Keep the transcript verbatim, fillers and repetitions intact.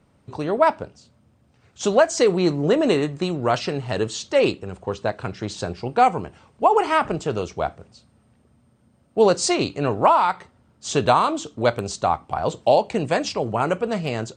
nuclear weapons. So let's say we eliminated the Russian head of state and, of course, that country's central government. What would happen to those weapons? Well, let's see. In Iraq, Saddam's weapons stockpiles, all conventional, wound up in the hands